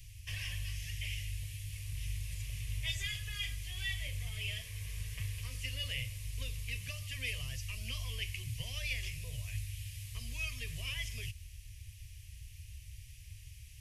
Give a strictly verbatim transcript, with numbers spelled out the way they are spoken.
Is that bad Lily for you? Auntie Lily, look, you've got to realise I'm not a little boy anymore. I'm worldly wise,